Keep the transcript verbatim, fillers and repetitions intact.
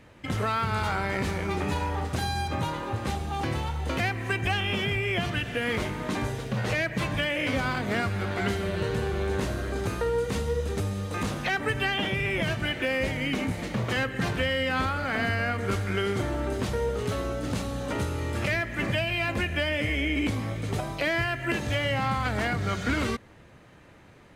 Crying every day, every day, every day I have the blues. Every day, every day, every day I have the blues. Every day, every day, every day I have the blues.